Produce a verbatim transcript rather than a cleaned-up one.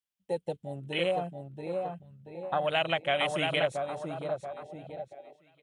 te, te pondría, te pondría a volar la cabeza y dijeras,